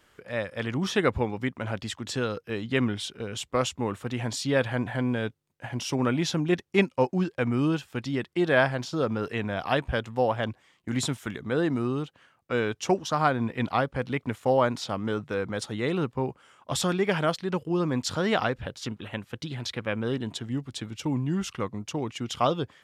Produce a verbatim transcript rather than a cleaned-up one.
er, er lidt usikker på, hvorvidt man har diskuteret øh, Hjemmels øh, spørgsmål, fordi han siger, at han, han, øh, han zoner ligesom lidt ind og ud af mødet, fordi at et er, at han sidder med en øh, iPad, hvor han jo ligesom følger med i mødet. Øh, to, så har han en, en iPad liggende foran sig med øh, materialet på, og så ligger han også lidt og ruder med en tredje iPad simpelthen, fordi han skal være med i et interview på T V to News klokken toogtyve tredive,